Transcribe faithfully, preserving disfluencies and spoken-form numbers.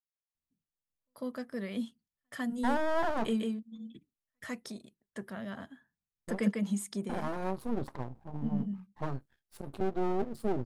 甲殻類、カニ、あエビ、カキとかがあ、特に好きで。ああ、そうですか。あの、うん。はい。先ほど、そうで